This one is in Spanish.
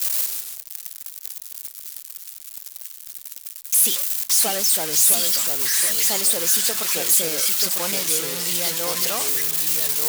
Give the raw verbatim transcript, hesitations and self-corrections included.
Sí, suave, suave, suave, suave, suave, sale suavecito porque se, se pone de un día al otro.